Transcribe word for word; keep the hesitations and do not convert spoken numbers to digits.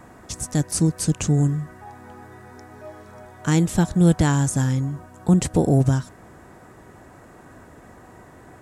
nichts dazu zu tun. Einfach nur da sein und beobachten.